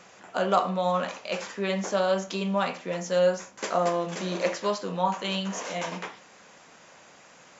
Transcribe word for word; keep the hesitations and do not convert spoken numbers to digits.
a lot more like experiences gain more experiences um be exposed to more things and